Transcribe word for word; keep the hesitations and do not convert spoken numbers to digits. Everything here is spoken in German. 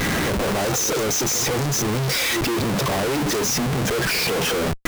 bereits Resistenzen gegen drei der sieben Wirkstoffe.